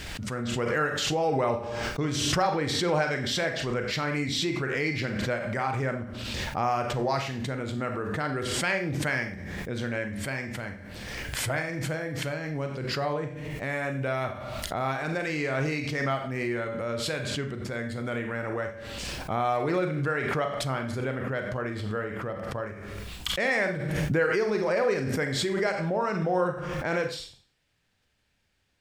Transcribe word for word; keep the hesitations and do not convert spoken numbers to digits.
Conference with Eric Swalwell, who's probably still having sex with a Chinese secret agent that got him uh, to Washington as a member of Congress. Fang Fang is her name. Fang Fang. Fang Fang Fang went the trolley, and uh, uh, and then he uh, he came out and he uh, uh, said stupid things, and then he ran away. Uh, we live in very corrupt times. The Democrat Party is a very corrupt party, and their illegal alien thing. See, we got more and more, and it's.